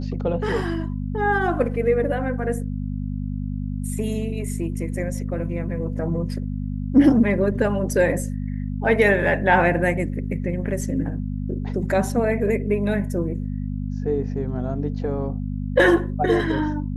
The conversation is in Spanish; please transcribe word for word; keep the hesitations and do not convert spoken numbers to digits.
psicología. Ah, porque de verdad me parece. Sí, sí, sí, estoy en psicología, me gusta mucho. Me gusta mucho eso. Oye, la, la verdad que te- estoy impresionada. Tu, tu caso es de- digno de estudio. Sí, sí, me lo han dicho varias veces.